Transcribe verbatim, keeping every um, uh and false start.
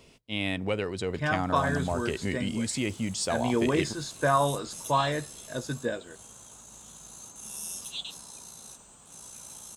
and whether it was over the counter or on the market, you, you see a huge sell-off. And the oasis it, fell as quiet as a desert.